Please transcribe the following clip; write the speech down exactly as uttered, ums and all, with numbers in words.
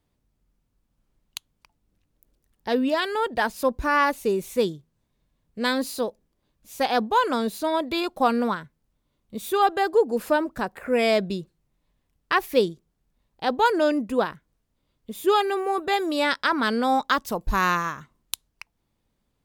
Awia no da so paa seesei. Nanso, sɛ ɛbɔ nnɔnson de kɔ no a, nsuo bɛgugu fam kakraa bi. Afei, ɛbɔ nnɔndu a, nsuo no mu bɛmia ama no atɔ paa.